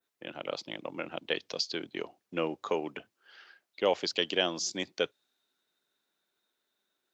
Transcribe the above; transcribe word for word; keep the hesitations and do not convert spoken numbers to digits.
i den här lösningen då, med den här Data Studio No Code. Grafiska gränssnittet